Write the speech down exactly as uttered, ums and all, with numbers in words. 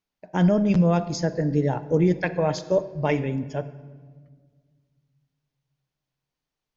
Anonimoak izaten dira, horietako asko bai behintzat.